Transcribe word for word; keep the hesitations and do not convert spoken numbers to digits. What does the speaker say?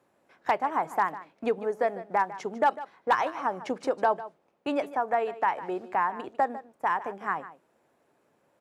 Khai thác hải sản, nhiều ngư dân đang trúng đậm, lãi hàng chục triệu đồng. Ghi nhận sau đây tại bến cá Mỹ Tân, xã Thanh Hải.